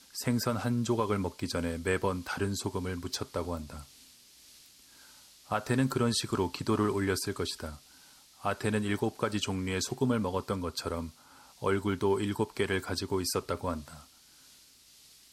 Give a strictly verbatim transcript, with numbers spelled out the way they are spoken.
생선 한 조각을 먹기 전에 매번 다른 소금을 묻혔다고 한다. 아테는 그런 식으로 기도를 올렸을 것이다. 아테는 일곱 가지 종류의 소금을 먹었던 것처럼 얼굴도 일곱 개를 가지고 있었다고 한다.